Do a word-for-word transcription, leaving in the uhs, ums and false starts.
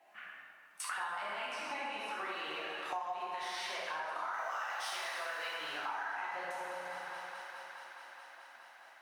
Um, in nineteen ninety-three, Paul beat the shit out of Carla, and she had to go to the E R. And